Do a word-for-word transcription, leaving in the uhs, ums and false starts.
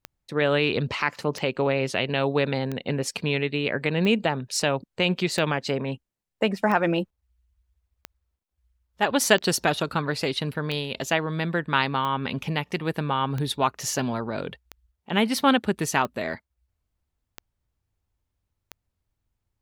really impactful takeaways. I know women in this community are going to need them. So thank you so much, Amy. Thanks for having me. That was such a special conversation for me as I remembered my mom and connected with a mom who's walked a similar road. And I just want to put this out there.